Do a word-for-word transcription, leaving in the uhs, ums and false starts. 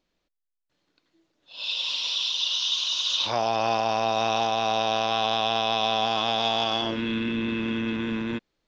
はーん。